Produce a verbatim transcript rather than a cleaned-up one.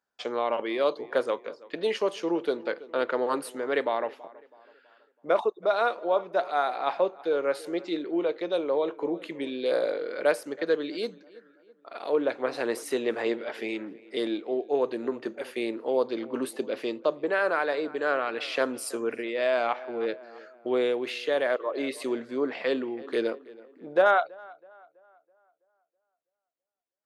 عشان العربيات وكذا وكذا، بتدّيني شوية شروط أنت أنا كمهندس معماري باعرفها، باخد بقى وأبدأ أ أحط رسمتي الأولى كده اللي هو الكروكي بالرسم كده بالإيد، أقول لك مثلًا السلم هيبقى فين، ال أو أوض النوم تبقى فين، أوض الجلوس تبقى فين، طب بناءً على إيه؟ بناءً على الشمس والرياح و و والشارع الرئيسي والview الحلو وكده، ده